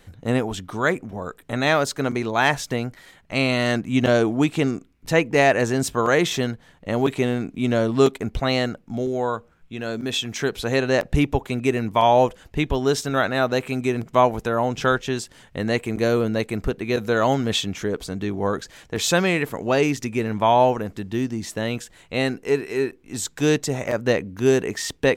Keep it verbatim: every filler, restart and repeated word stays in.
and it was great work, and now it's going to be lasting, and, you know, we can take that as inspiration, and we can, you know, look and plan more, you know, mission trips ahead of that. People can get involved. People listening right now, they can get involved with their own churches, and they can go and they can put together their own mission trips and do works. There's so many different ways to get involved and to do these things, and it, it is good to have that good expectation